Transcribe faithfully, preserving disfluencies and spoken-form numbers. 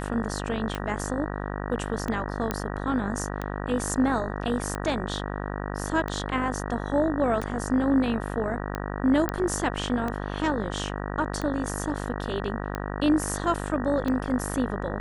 from the strange vessel, which was now close upon us, a smell, a stench, such as the whole world has no name for, no conception of, hellish, utterly suffocating, insufferable, inconceivable.